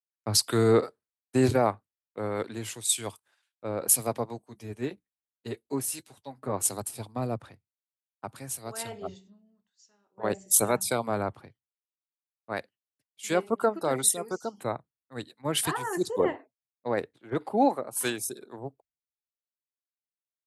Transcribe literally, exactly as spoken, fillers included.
Parce que déjà, heu, les chaussures, heu, ça va pas beaucoup t'aider et aussi pour ton corps, ça va te faire mal après. Après, ça va te Ouais, faire les mal. genoux, tout ça. Ouais, Ouais, c'est ça va te ça. faire mal après. Ouais. Je suis un Mais peu du comme coup, toi toi, je tu suis fais un peu comme aussi? toi. Oui, moi je fais Ah du football. OK! Ouais, je cours, c'est c'est vous